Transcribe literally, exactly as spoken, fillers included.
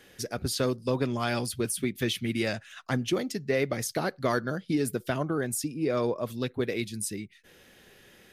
Episode, Logan Lyles with Sweetfish Media. I'm joined today by Scott Gardner. He is the founder and C E O of Liquid Agency.